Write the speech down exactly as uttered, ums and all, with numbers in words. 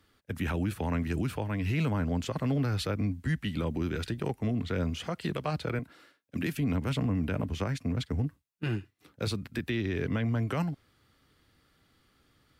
at vi har udfordringer. Vi har udfordringer hele vejen rundt. Så er der nogen, der har sat en bybil op ude ved os. Det gjorde kommunen og sagde, så kan I da bare tage den. Jamen det er fint nok. Hvad så med min datter på seksten? Hvad skal hun? Mm. Altså, det, det, man, man gør nu.